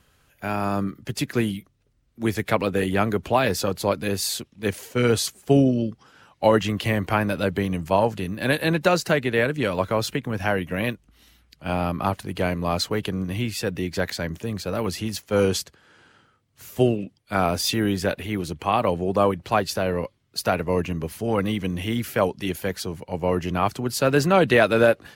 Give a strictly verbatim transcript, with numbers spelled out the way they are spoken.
um, particularly with a couple of their younger players. So it's like their their first full Origin campaign that they've been involved in, and it, and it does take it out of you. Like I was speaking with Harry Grant um, after the game last week, and he said the exact same thing. So that was his first full uh, series that he was a part of, although he'd played State of, State of Origin before, and even he felt the effects of, of Origin afterwards. So there's no doubt that, that